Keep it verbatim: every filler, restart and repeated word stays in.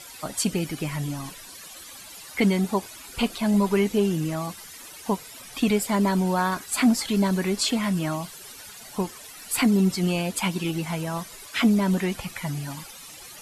집에 두게 하며 그는 혹 백향목을 베이며 혹 디르사 나무와 상수리 나무를 취하며 혹 산림 중에 자기를 위하여 한 나무를 택하며